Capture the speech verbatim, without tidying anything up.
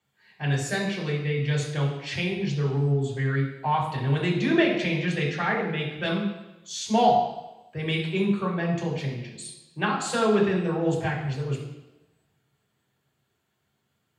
And essentially, they just don't change the rules very often. And when they do make changes, they try to make them small. They make incremental changes. Not so within the rules package that was